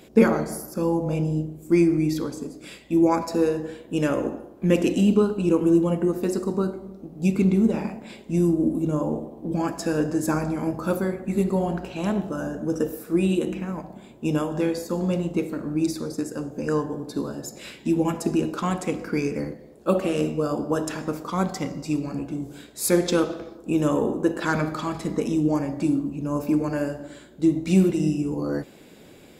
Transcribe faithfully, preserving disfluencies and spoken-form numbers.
There are so many free resources. You want to, you know, make an ebook, you don't really want to do a physical book, you can do that. You, you know, want to design your own cover, you can go on Canva with a free account. You know, there's so many different resources available to us. You want to be a content creator. Okay, well, what type of content do you want to do? Search up, you know, the kind of content that you want to do. You know, if you want to do beauty or